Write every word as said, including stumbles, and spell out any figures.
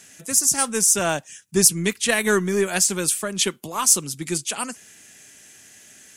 This is how this uh, this Mick Jagger Emilio Estevez friendship blossoms, because Jonathan